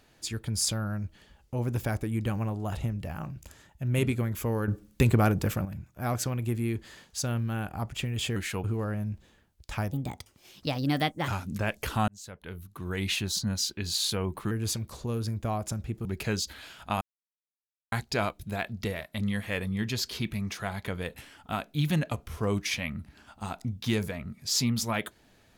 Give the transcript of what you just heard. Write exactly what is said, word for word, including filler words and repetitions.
your concern over the fact that you don't want to let him down. And maybe going forward, think about it differently. Alex, I want to give you some uh, opportunity to share Crucial. who are in tithing debt. Yeah, you know, that that, uh, that concept of graciousness is so crucial. Just some closing thoughts on people. Because uh, racked up that debt in your head and you're just keeping track of it. Uh, even approaching uh, giving seems like